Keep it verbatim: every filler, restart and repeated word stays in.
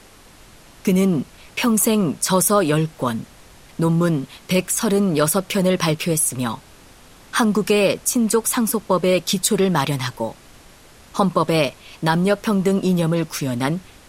그는 평생 저서 열 권, 논문 백삼십육 편을 발표했으며 한국의 친족 상속법의 기초를 마련하고 헌법에 남녀평등 이념을 구현한